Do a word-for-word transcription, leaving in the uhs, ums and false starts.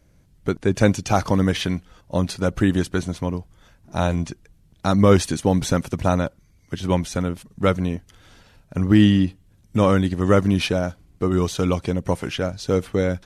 but they tend to tack on emission onto their previous business model. And at most, it's one percent for the planet, which is one percent of revenue. And we not only give a revenue share, but we also lock in a profit share. So if we're